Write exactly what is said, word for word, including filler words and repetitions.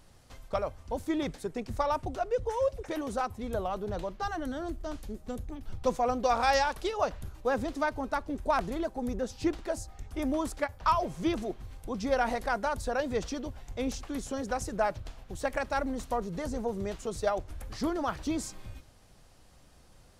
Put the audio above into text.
Ô, Felipe, você tem que falar pro Gabigol pra ele usar a trilha lá do negócio. Tô falando do Arraiá aqui, ué. O evento vai contar com quadrilha, comidas típicas e música ao vivo. O dinheiro arrecadado será investido em instituições da cidade. O secretário municipal de Desenvolvimento Social, Júnior Martins,